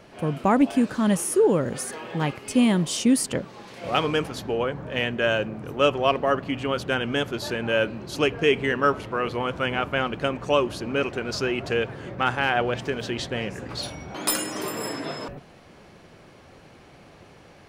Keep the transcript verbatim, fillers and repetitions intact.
for barbecue connoisseurs like Tim Schuster. Well, I'm a Memphis boy and uh, love a lot of barbecue joints down in Memphis, and uh, Slick Pig here in Murfreesboro is the only thing I found to come close in Middle Tennessee to my high West Tennessee standards.